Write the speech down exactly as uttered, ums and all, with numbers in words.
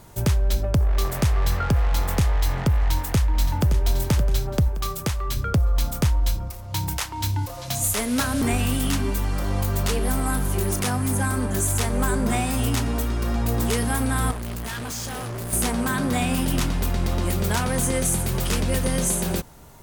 Say my name, even love feels going under. Say my name, you don't know it, I'ma show. Say my name, you're not resisting, keep your distance.